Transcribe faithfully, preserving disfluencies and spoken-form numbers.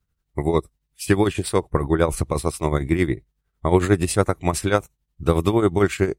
Вот, всего часок прогулялся по сосновой гриве, а уже десяток маслят, да вдвое больше